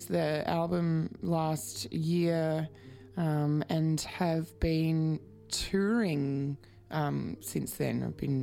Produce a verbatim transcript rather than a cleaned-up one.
The album last year um, and have been touring um, since then. I've been